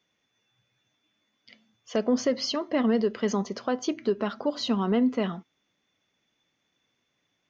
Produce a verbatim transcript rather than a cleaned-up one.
Sa conception permet de présenter trois types de parcours sur un même terrain.